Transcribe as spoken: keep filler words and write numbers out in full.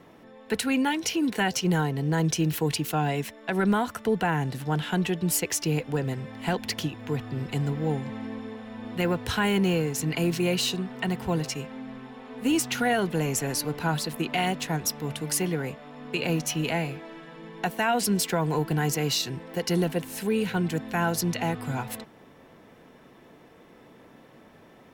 Between nineteen thirty-nine and nineteen forty-five, a remarkable band of one hundred sixty-eight women helped keep Britain in the war. They were pioneers in aviation and equality. These trailblazers were part of the Air Transport Auxiliary, the A T A, a thousand-strong organisation that delivered three hundred thousand aircraft